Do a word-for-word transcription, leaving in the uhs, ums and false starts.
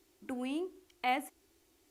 doing as